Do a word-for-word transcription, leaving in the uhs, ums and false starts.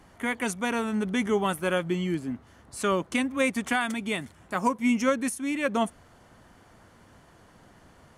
Crackers better than the bigger ones that I've been using. So can't wait to try them again. I hope you enjoyed this video. Don't